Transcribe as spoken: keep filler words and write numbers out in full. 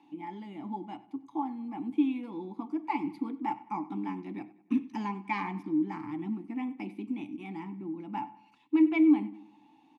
อย่างงั้นเลยโอ้โฮแบบทุกคนแบบบางทีโอ้โฮเขาก็แต่งชุดแบบออกกำลังกันแบบอลังการหรูหรานะเหมือนกระทั่งไปฟิตเนสเนี่ยนะดูแล้วแบบมันเป็นเหมือน